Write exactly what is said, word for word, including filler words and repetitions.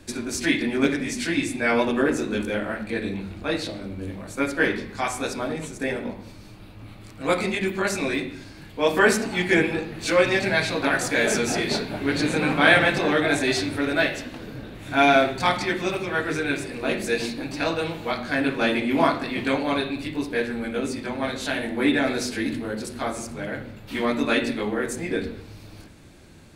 to the street, and you look at these trees, now all the birds that live there aren't getting light shone on them anymore. So that's great. It costs less money, sustainable. And what can you do personally? Well, first, you can join the International Dark Sky Association, which is an environmental organization for the night. Uh, talk to your political representatives in Leipzig and tell them what kind of lighting you want, that you don't want it in people's bedroom windows, you don't want it shining way down the street where it just causes glare. You want the light to go where it's needed.